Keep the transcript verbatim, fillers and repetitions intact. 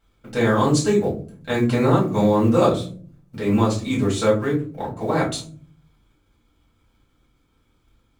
They are unstable and cannot go on thus. They must either separate or collapse.